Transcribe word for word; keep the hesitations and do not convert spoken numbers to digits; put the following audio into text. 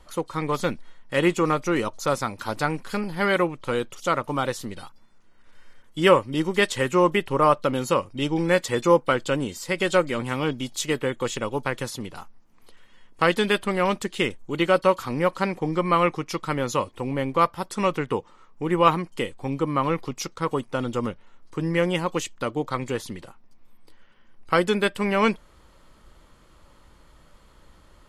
속한 것은 애리조나주 역사상 가장 큰 해외로부터의 투자라고 말했습니다. 이어 미국의 제조업이 돌아왔다면서 미국 내 제조업 발전이 세계적 영향을 미치게 될 것이라고 밝혔습니다. 바이든 대통령은 특히 우리가 더 강력한 공급망을 구축하면서 동맹과 파트너들도 우리와 함께 공급망을 구축하고 있다는 점을 분명히 하고 싶다고 강조했습니다. 바이든 대통령은